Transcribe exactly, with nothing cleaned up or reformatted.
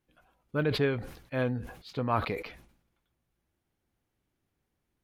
lenitive, and stomachic.